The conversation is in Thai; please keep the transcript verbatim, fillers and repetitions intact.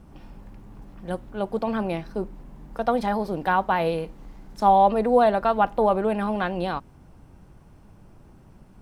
แล้วแล้วกูต้องทำไงคือก็ต้องใช้หกศูนย์เก้าไปซ้อมไปด้วยแล้วก็วัดตัวไปด้วยในห้องนั้นอย่างเงี้ย